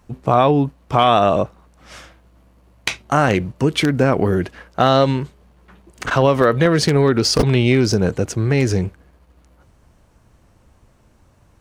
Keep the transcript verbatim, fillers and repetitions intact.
Paupa. I butchered that word. Um, however, I've never seen a word with so many U's in it. That's amazing.